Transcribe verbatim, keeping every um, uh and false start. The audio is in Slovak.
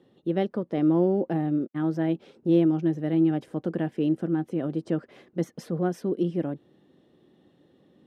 Je veľkou témou, um, naozaj nie je možné zverejňovať fotografie, informácie o deťoch bez súhlasu ich rodičov.